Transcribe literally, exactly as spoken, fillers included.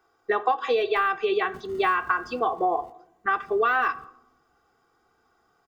แล้วก็พยายามพยายามกินยาตามที่หมอบอกนะเพราะว่า